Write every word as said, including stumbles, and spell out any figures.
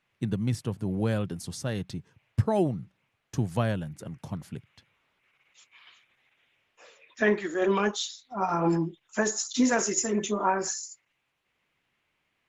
in the midst of the world and society prone to violence and conflict? Thank you very much. Um, first, Jesus is saying to us,